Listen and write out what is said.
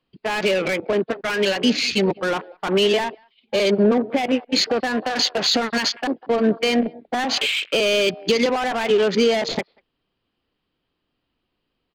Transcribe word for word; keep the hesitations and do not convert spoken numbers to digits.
el reencuentro anheladísimo con la familia. Eh, nunca he visto tantas personas tan contentas. Eh, yo llevo ahora varios días